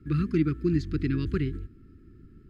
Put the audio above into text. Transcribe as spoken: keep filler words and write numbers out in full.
बाहा करने निष्पत्ति नेवा परे